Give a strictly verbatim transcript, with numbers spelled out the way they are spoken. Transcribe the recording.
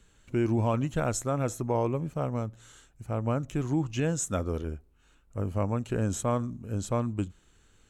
به روحانی که اصلا هست با حالا میفرمایند میفرمایند که روح جنس نداره و میفرمایند که انسان انسان به